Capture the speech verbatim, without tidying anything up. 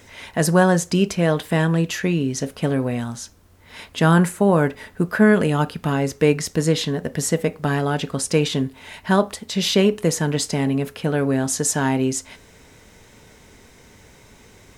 as well as detailed family trees of killer whales. John Ford, who currently occupies Bigg's position at the Pacific Biological Station, helped to shape this understanding of killer whale societies.